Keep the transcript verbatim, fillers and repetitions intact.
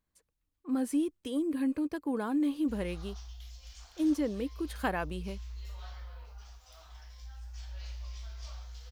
مزید تین گھنٹوں تک اڑان نہیں بھرے گی۔ انجن میں کچھ خرابی ہے۔